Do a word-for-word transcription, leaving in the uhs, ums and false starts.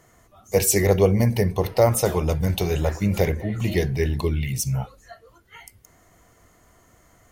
Perse gradualmente importanza con l'avvento della Quinta Repubblica e del Gaullismo.